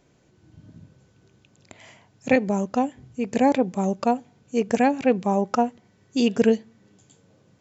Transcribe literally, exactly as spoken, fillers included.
рыбалка игра рыбалка игра рыбалка игры